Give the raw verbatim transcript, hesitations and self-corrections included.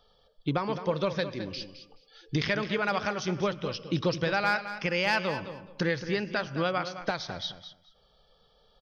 Y vamos por dos céntimos. Dijeron que iban a bajar los impuestos y Cospedal ha creado trescientas nuevas tasas.